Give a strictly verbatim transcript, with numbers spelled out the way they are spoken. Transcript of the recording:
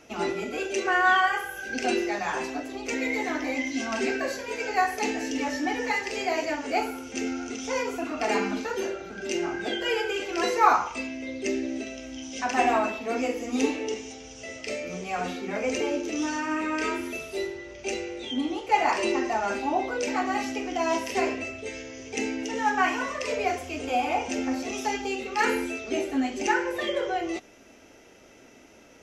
を入れていきます。尾骨から足骨にかけての平均をぎゅっと締めてください。お尻を締める感じで大丈夫です。さらにそこからもう一つ腹筋をぐっと入れていきましょう。あばらを広げずに胸を広げていきます。耳から肩は遠くに離してください。そのままよんほんの指をつけて腰に添えていきます。ウエストの一番細い部分に